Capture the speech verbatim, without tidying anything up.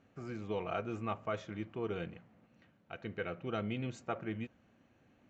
isoladas na faixa litorânea. A temperatura mínima está prevista